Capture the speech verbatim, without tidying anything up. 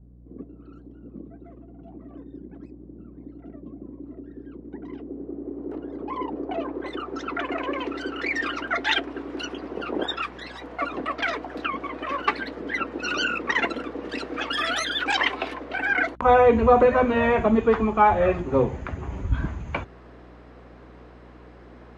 Okay, nagbabalik kami. Kami po yung kumakain. Go.